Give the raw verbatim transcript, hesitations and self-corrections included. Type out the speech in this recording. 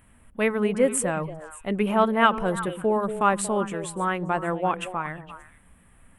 Waverly did so, and beheld an outpost of four or five soldiers lying by their watchfire.